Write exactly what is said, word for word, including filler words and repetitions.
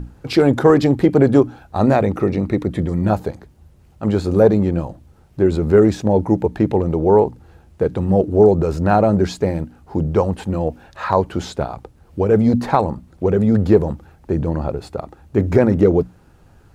what you're encouraging people to do. I'm not encouraging people to do nothing. I'm just letting you know there's a very small group of people in the world that the world does not understand, who don't know how to stop. Whatever you tell them, whatever you give them, they don't know how to stop. They're going to get what